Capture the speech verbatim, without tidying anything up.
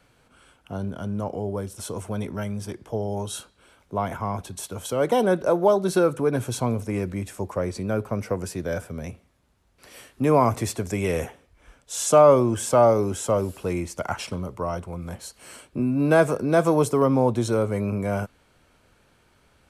and, and not always the sort of when it rains it pours, light-hearted stuff. So again, a, a well-deserved winner for Song of the Year, Beautiful Crazy. No controversy there for me. New Artist of the Year. So, so, so pleased that Ashley McBryde won this. Never never was there a more deserving uh,